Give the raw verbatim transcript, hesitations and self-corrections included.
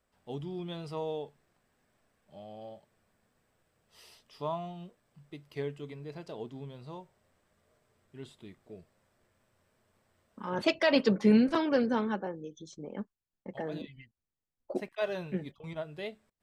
어두우면서 어 주황빛 계열 쪽인데 살짝 어두우면서 이럴 수도 있고. 아, 색깔이 좀 듬성듬성하다는 얘기시네요. 어, 약간 아니 이게 고, 색깔은 음. 이게 동일한데